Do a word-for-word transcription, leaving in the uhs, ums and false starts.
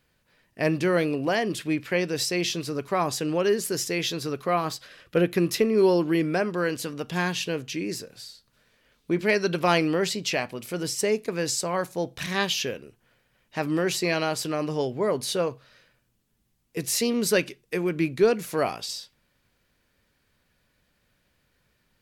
And during Lent, we pray the Stations of the Cross. And what is the Stations of the Cross but a continual remembrance of the Passion of Jesus? We pray the Divine Mercy Chaplet. For the sake of his sorrowful passion, have mercy on us and on the whole world. So it seems like it would be good for us